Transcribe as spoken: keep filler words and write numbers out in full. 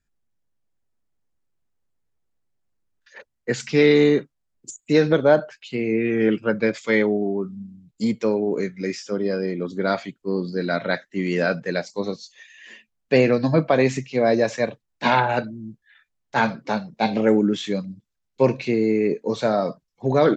Es que sí es verdad que el Red Dead fue un hito en la historia de los gráficos, de la reactividad de las cosas, pero no me parece que vaya a ser tan, tan, tan, tan revolución, porque, o sea, jugable,